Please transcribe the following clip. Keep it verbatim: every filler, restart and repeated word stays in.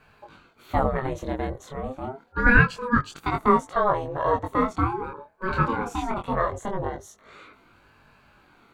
film-related events or anything. I actually watched for the first time uh, The First Omen, which I didn't see when it came out in cinemas.